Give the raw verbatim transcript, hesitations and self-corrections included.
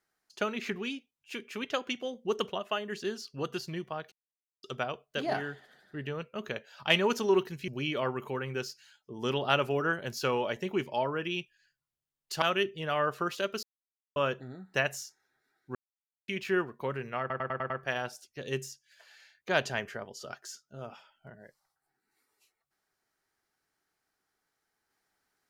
Tony, should we should, should we tell people what the Plot Finders is? What this new podcast is about that yeah. we're we're doing? Okay. I know it's a little confusing. We are recording this a little out of order, and so I think we've already touted it in our first episode, but mm-hmm. that's future recorded in our, our, our, our past. It's God, time travel sucks. Ugh, all right.